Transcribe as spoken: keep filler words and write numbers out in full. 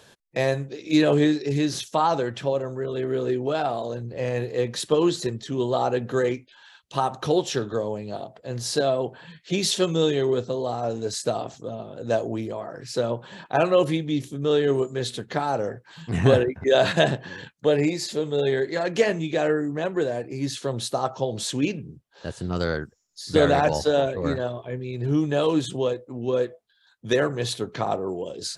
And, you know, his, his father taught him really, really well and, and exposed him to a lot of great pop culture growing up. And so he's familiar with a lot of the stuff uh, that we are. So I don't know if he'd be familiar with Mister Kotter, but, uh, but he's familiar. You know, again, you got to remember that he's from Stockholm, Sweden. That's another. So that's, uh, sure. you know, I mean, who knows what, what their Mister Kotter was.